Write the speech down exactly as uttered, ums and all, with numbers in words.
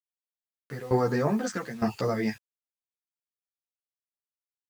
Pero de hombres creo que no, todavía.